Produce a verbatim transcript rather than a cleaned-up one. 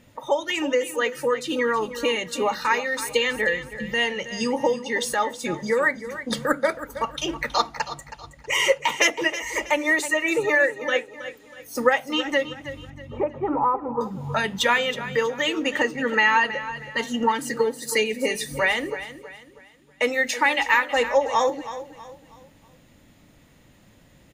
holding this like fourteen year old kid to a higher standard than you hold yourself to. You're a, you're a fucking god. And, and you're sitting here like threatening to kick him off of a, a giant building because you're mad that he wants to go save his friend. And you're trying to act like, oh, I'll